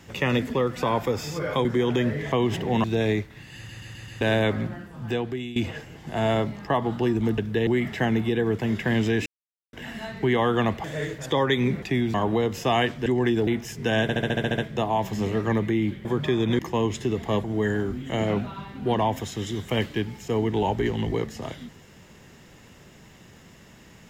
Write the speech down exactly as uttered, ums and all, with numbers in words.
County Clerk's Office building post on today. Uh, they'll be uh, probably the midday week trying to get everything transitioned. We are going to, starting to our website, the majority of the weeks that the offices are going to be over to the new close to the pub where uh, what office is affected, so it'll all be on the website.